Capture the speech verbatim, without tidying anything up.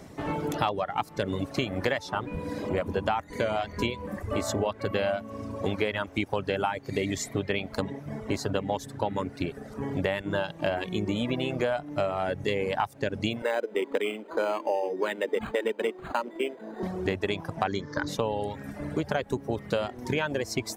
our afternoon tea in Gresham. We have the dark uh, tea. It's what the Hungarian people they like. They used to drink. Um, it's the most common tea. Then uh, uh, in the evening, uh, they after dinner they drink, uh, or when they celebrate something, they drink palinka. So we try to put uh, three hundred sixty